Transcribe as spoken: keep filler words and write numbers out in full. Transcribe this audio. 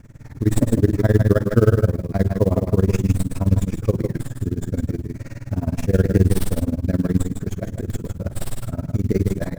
recently retired director of Agco Operations, Thomas Jacobius, who's going to uh, share his uh, memories and perspectives with us. Uh, he dates back